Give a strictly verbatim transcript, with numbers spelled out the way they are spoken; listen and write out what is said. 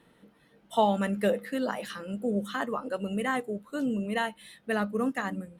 พอมันเกิดขึ้นหลายครั้งกูคาดหวังกับมึงไม่ได้กูพึ่งมึงไม่ได้เวลากูต้องการมึง